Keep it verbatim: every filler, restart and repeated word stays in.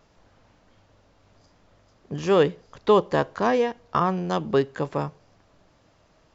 джой кто такая анна быкова